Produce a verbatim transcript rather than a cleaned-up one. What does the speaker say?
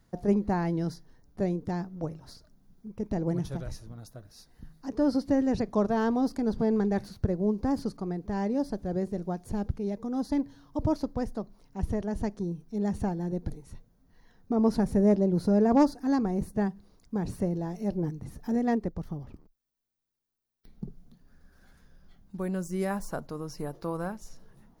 treinta años, treinta vuelos. ¿Qué tal? Buenas Muchas tardes. Muchas gracias, buenas tardes. A todos ustedes les recordamos que nos pueden mandar sus preguntas, sus comentarios a través del WhatsApp que ya conocen o, por supuesto, hacerlas aquí en la sala de prensa. Vamos a cederle el uso de la voz a la maestra Marcela Hernández. Adelante, por favor. Buenos días a todos y a todas.